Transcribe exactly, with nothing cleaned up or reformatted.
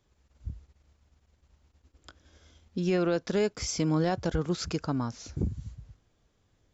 евротрек симулятор русский камаз